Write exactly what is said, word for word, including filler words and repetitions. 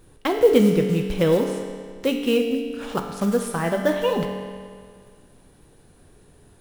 And they didn't give me pills, they gave me claps on the side of the head.